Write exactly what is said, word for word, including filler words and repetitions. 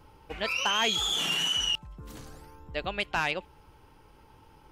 ผมน่าจะตายแต่ก็ไม่ตายก็